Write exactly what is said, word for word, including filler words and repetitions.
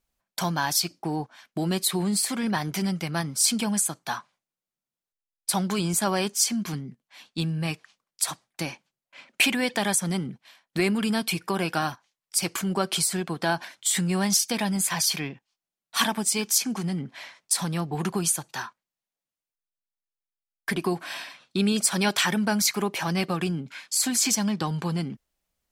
더 맛있고 몸에 좋은 술을 만드는 데만 신경을 썼다. 정부 인사와의 친분, 인맥, 접대, 필요에 따라서는 뇌물이나 뒷거래가 제품과 기술보다 중요한 시대라는 사실을 할아버지의 친구는 전혀 모르고 있었다. 그리고 이미 전혀 다른 방식으로 변해버린 술 시장을 넘보는